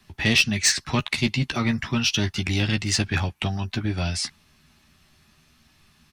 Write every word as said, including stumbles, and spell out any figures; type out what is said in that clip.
Die europäischen Exportkreditagenturen stellt die Leere dieser Behauptung unter Beweis.